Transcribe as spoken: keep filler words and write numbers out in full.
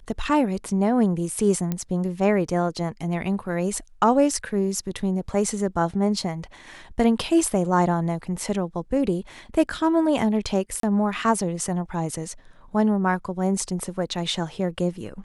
The pirates, knowing these seasons, being very diligent in their inquiries, always cruised between the places above mentioned, but in case they light on no considerable booty, they commonly undertake some more hazardous enterprises, one remarkable instance of which I shall here give you.